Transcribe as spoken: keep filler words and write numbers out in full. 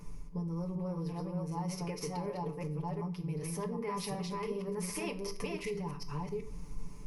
When the little boy was rubbing his eyes to get the dirt out of the mud, Monkey made a sudden dash out of the cave and escaped to the treetop.